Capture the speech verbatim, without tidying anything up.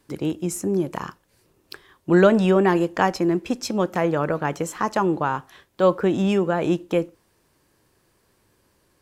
것들이 있습니다. 물론 이혼하기까지는 피치 못할 여러 가지 사정과 또 그 이유가 있겠